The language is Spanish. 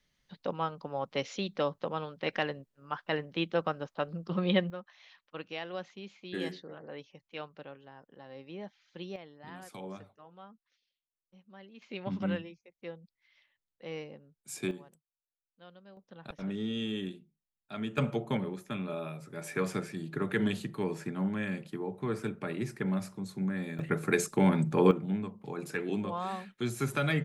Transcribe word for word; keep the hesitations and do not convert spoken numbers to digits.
los toman como tecitos, toman un té calen- más calentito cuando están comiendo, porque algo así sí Sí, ayuda a la digestión, pero la, la bebida fría una helada, como se soda. toma, es malísimo para la Ujú. digestión. Em, pero Sí, bueno, no, no me gustan las a gaseosas. mí, a mí tampoco me gustan las gaseosas y creo que México, si no me equivoco, es el país que más consume refresco en todo el mundo, o el segundo. Wow. Pues están ahí